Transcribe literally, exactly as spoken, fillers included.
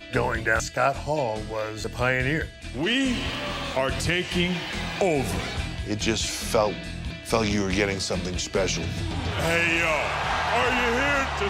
going down. Scott Hall was a pioneer. We are taking over. It just felt, felt you were getting something special. Hey, yo, are you here to